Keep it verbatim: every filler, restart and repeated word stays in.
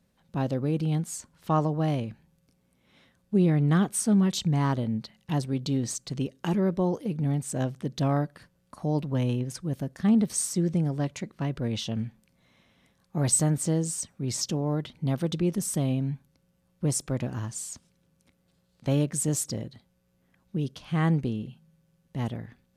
by the radiance, fall away. We are not so much maddened as reduced to the utterable ignorance of the dark, cold waves with a kind of soothing electric vibration. Our senses, restored never to be the same, whisper to us, they existed. We can be better.